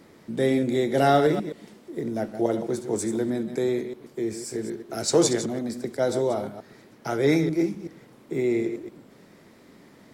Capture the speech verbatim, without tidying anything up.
dengue grave, en la cual pues posiblemente eh, se asocia, ¿no? En este caso a, a dengue. Eh,